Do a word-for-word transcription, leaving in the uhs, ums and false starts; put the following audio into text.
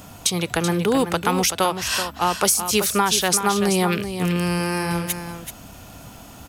Очень рекомендую, потому что, посетив наши основные